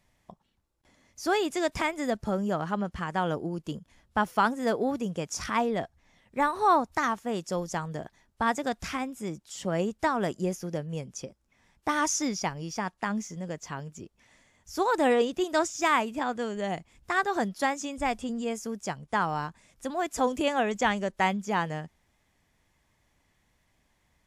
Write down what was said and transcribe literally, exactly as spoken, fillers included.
所以这个摊子的朋友他们爬到了屋顶，把房子的屋顶给拆了，然后大费周章的把这个摊子垂到了耶稣的面前。大家试想一下当时那个场景，所有的人一定都吓一跳，对不对？大家都很专心在听耶稣讲道啊，怎么会从天而降一个担架呢？